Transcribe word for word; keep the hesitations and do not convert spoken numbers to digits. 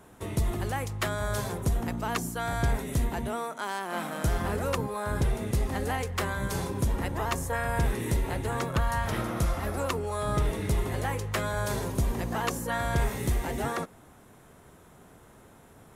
I like dance, I pass on, I don't uh, I go on. I like dance, I pass on, I don't uh, I go on. I like dance, I pass on, I don't.